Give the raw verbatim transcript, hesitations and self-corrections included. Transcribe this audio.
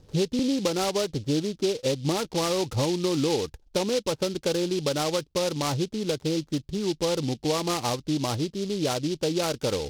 ખેતીની બનાવટ જેવી કે એગમાર્કવાળો ઘઉંનો લોટ તમે પસંદ કરેલી બનાવટ પર માહિતી લખેલ ચિઠ્ઠી ઉપર મૂકવામાં આવતી માહિતીની યાદી તૈયાર કરો.